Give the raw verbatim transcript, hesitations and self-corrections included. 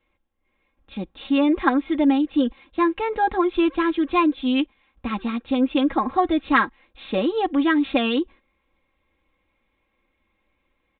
这天堂似的美景让更多同学加入战局，大家争先恐后的抢，谁也不让谁。